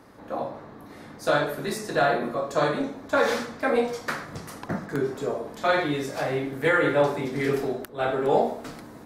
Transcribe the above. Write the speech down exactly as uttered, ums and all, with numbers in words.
dog. So for this today, we've got Toby. Toby, come here. Good dog. Toby is a very healthy, beautiful Labrador.